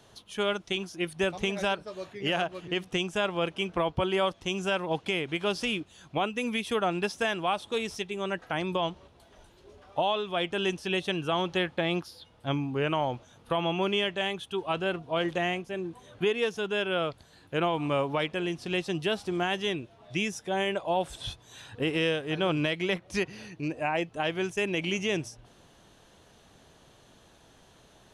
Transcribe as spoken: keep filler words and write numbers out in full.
sure things, if the things are, are working, yeah, if things are working properly or things are okay. Because see, one thing we should understand, Vasco is sitting on a time bomb. All vital installations down there, tanks, um, you know, from ammonia tanks to other oil tanks and various other, uh, you know, uh, vital installation. Just imagine these kind of, uh, you know, neglect, I, I will say negligence.